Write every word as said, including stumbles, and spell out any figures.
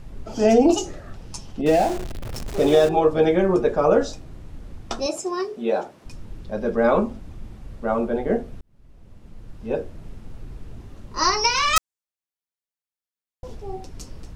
Thing? Yeah? Can you add more vinegar with the colors? This one? Yeah. Add the brown. Brown vinegar. Yep. Oh no!